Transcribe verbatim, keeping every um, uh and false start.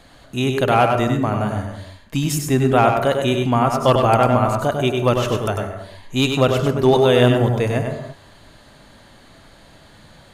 एक रात दिन माना है। तीस दिन रात का एक मास और बारह मास का एक वर्ष होता है। एक वर्ष में दो अयन होते हैं।